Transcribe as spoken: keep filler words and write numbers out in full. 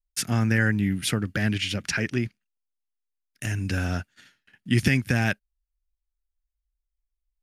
on there and you sort of bandage it up tightly. And uh, you think that